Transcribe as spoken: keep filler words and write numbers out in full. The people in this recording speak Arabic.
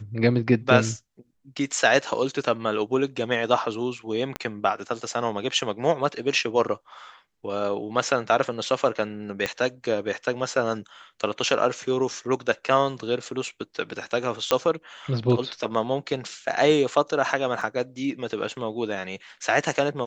جامد جدا. بس جيت ساعتها قلت طب ما القبول الجامعي ده حظوظ، ويمكن بعد ثالثه سنه وما اجيبش مجموع ما تقبلش بره. و- ومثلا انت عارف ان السفر كان بيحتاج بيحتاج مثلا تلتاشر الف يورو في لوكد اكاونت، غير فلوس بت- بتحتاجها في السفر. فقلت مظبوط. طب ما ممكن في اي فتره حاجه من الحاجات دي ما تبقاش موجوده. يعني ساعتها كانت